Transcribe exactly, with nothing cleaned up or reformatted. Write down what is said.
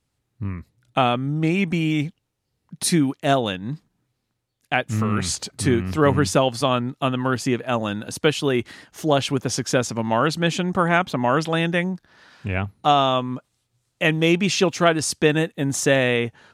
Hmm. Uh, maybe to Ellen at mm. first, to mm-hmm. throw herself on, on the mercy of Ellen, especially flush with the success of a Mars mission, perhaps, a Mars landing. Yeah. Um, and maybe she'll try to spin it and say,